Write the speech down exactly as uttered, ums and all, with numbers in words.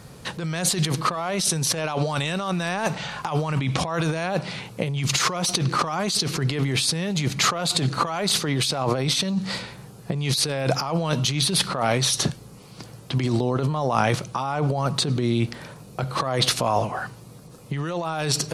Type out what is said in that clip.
the message of Christ and said, I want in on that. I want to be part of that. And you've trusted Christ to forgive your sins. You've trusted Christ for your salvation. And you've said, I want Jesus Christ to be Lord of my life. I want to be a Christ follower. You realized